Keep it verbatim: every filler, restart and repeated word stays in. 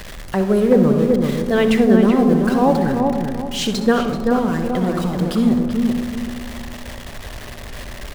I waited a moment, then I turned the knob and called her. She did not reply, and I called again.